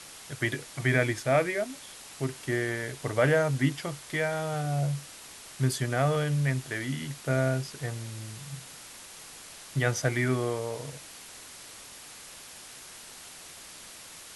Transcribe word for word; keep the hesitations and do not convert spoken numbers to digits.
vir- viralizada, digamos, porque por varios dichos que ha mencionado en entrevistas, en, y han salido.